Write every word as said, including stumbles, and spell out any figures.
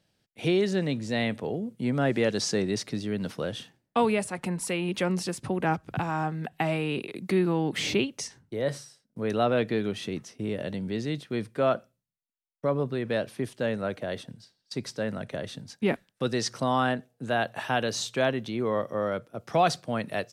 Here's an example. You may be able to see this because you're in the flesh. Oh, yes, I can see. John's just pulled up um, a Google Sheet. Yes, we love our Google Sheets here at Envisage. We've got probably about fifteen locations, sixteen locations. Yeah. For this client that had a strategy or, or a, a price point at